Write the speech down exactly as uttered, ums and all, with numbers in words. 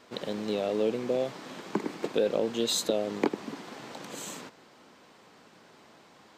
and the uh, loading bar, but I'll just um,